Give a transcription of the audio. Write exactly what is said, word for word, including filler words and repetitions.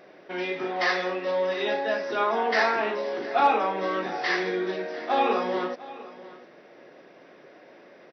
I don't know if that's alright. All I want is you. All I want.